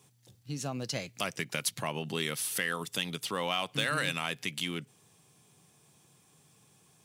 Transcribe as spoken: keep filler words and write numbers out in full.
he's on the take. I think that's probably a fair thing to throw out there, mm-hmm. and I think you would